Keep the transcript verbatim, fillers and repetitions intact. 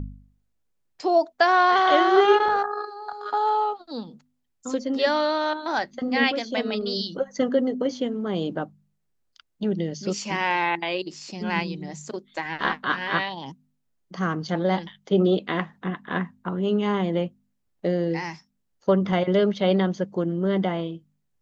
ถูกต้อเอ้ยงอ๋อสุดยอฉันนึกดฉันนึกง่ายเกันไปว่าเชียงไหมนี่เออฉันก็นึกว่าเชียงใหม่แบบอยู่เหนือสุดไม่ใช่เชียงอืรายอยู่เหนือสุมดจ้าอ่ะอ่ะอ่ะถามฉันแหละอืมทีนี้อ่ะอ่ะอ่ะเอาง่ายๆเลยเอออ่ะคนไทยเริ่มใช้นามสกุลเมื่อใด